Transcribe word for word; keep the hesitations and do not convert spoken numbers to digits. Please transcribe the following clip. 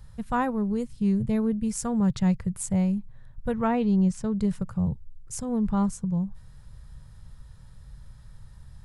If I were with you, there would be so much I could say, but writing is so difficult, so impossible.